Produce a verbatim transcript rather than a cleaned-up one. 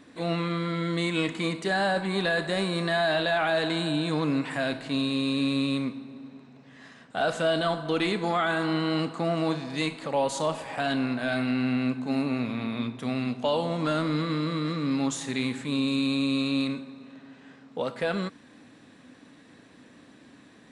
أم الكتاب لدينا لعلي حكيم أفنضرب عنكم الذكر صفحا أن كنتم قوما مسرفين وكم